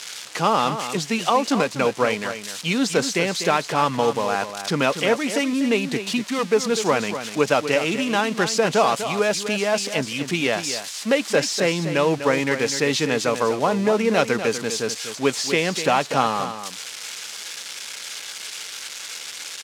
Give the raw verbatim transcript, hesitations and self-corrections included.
Com is the ultimate no-brainer. Use the Stamps dot com mobile app to mail everything you need to keep your business running with up to eighty-nine percent off U S P S and U P S. Make the same no-brainer decision as over one million other businesses with Stamps dot com.